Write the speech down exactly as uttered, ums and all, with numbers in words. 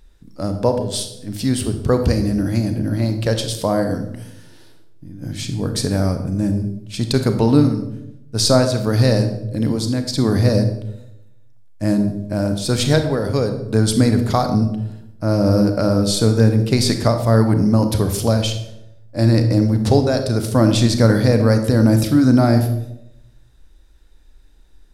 uh, bubbles infused with propane in her hand, and her hand catches fire. And, you know, she works it out. And then she took a balloon the size of her head, and it was next to her head. And uh, so she had to wear a hood that was made of cotton uh, uh, so that in case it caught fire, it wouldn't melt to her flesh. And it, and we pulled that to the front. She's got her head right there, and I threw the knife